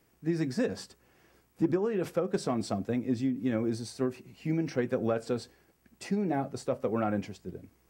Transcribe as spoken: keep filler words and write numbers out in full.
these exist. The ability to focus on something is, you, you know, is a sort of human trait that lets us tune out the stuff that we're not interested in.